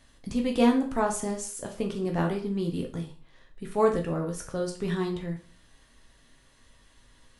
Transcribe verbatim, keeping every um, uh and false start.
and he began the process of thinking about it immediately, before the door was closed behind her.